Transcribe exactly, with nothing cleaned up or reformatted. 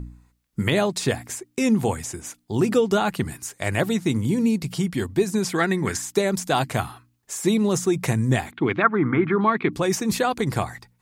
Mail checks, invoices, legal documents, and everything you need to keep your business running with Stamps dot com. Seamlessly connect with every major marketplace and shopping cart.